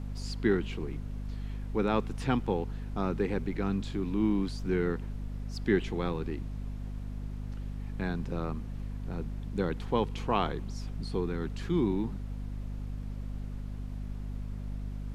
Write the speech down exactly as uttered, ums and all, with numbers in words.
spiritually. Without the temple, uh, they had begun to lose their spirituality. And um, uh, there are twelve tribes, so there are two